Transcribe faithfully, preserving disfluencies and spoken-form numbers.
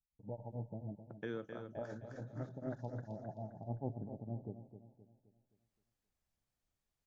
ده خلاص انا ايوه فاهم. آه، بس انا خلاص على على فتره بقى تمام كده.